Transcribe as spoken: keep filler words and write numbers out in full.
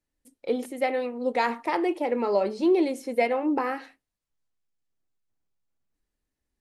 Eles fizeram em lugar, cada que era uma lojinha, eles fizeram um bar.